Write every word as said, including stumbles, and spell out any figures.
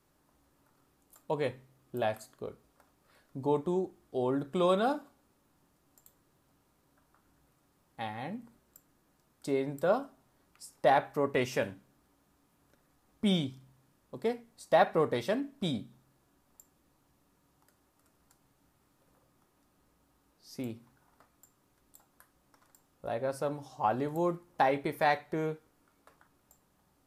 Okay, that's good. Go to old cloner and change the step rotation P. Okay, step rotation P. See, like a some Hollywood type effect.